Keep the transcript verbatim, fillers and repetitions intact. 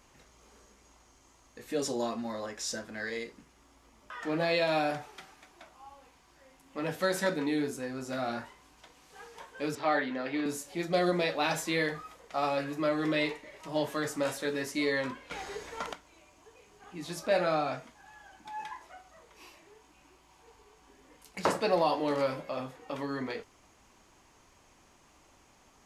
It feels a lot more like seven or eight. When I uh, when I first heard the news, it was uh, it was hard. You know, he was he was my roommate last year. Uh, he was my roommate the whole first semester this year, and he's just been uh, he's just been a lot more of a of, of a roommate.